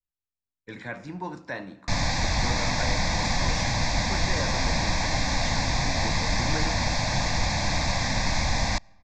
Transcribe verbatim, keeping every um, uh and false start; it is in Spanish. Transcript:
El jardín botánico de Roda Bell en Escocia fue creado mediante la fusión de dos números.